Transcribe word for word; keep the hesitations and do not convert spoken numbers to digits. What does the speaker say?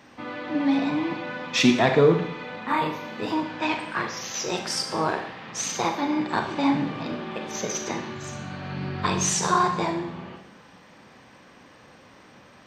Men? She echoed. I think there are six or seven of them in existence. I saw them